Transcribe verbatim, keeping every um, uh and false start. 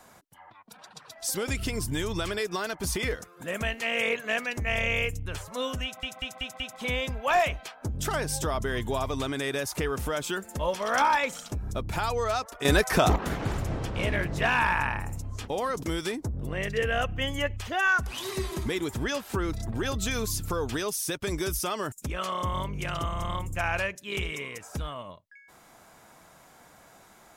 Smoothie King's new lemonade lineup is here. Lemonade, lemonade, the Smoothie King way. Try a strawberry guava lemonade S K refresher. Over ice. A power up in a cup. Energize. Or a smoothie. Blend it up in your cup. Made with real fruit, real juice for a real sipping good summer. Yum, yum, gotta get some.